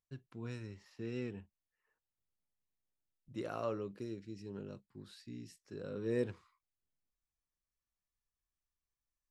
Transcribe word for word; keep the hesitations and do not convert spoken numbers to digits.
¿Cuál puede ser? Diablo, qué difícil me la pusiste. A ver,